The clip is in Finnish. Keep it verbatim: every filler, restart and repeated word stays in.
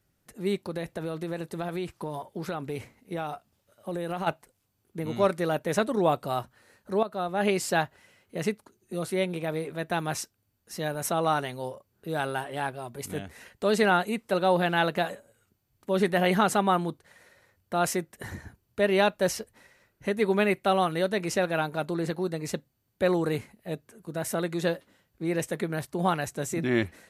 viikkotehtäviä oltiin vedetty vähän viikkoa useampi ja oli rahat niin kuin mm. kortilla, ettei saatu ruokaa. Ruokaa vähissä ja sitten jos jengi kävi vetämässä sieltä salaa niin kuin yöllä jääkaapista. Ne. Toisinaan itsellä kauhean nälkä, voisin tehdä ihan saman, mutta taas sitten periaatteessa heti kun menit taloon, niin jotenkin selkärankaan tuli se kuitenkin se peluri, että kun tässä oli kyse viidestäkymmenestä tuhannesta, sitten niin.